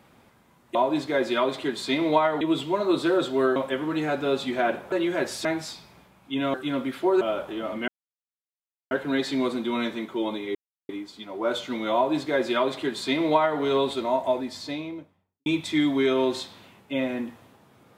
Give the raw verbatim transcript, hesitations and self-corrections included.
All these guys, they always carried the same wire. It was one of those eras where everybody had those. You had, then you had signs. You know, you know, before the, uh, you know, American, American racing wasn't doing anything cool in the eighties. You know, Western wheel. All these guys, they always carried the same wire wheels and all, all these same E two wheels. And